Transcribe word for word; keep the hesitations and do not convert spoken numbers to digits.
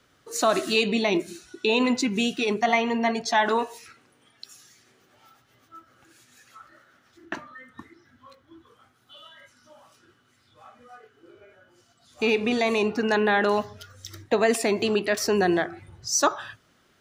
Sorry AB line, ఏ నుంచి బికి ఎంత line ఉందని ఇచ్చాడు, ఏబి లైన్ ఎంత ఉందన్నాడు, ట్వెల్వ్ సెంటీమీటర్స్ ఉందన్నాడు. సో